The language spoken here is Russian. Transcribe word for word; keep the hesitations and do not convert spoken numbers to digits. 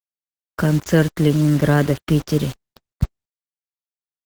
Концерт Ленинграда в Питере.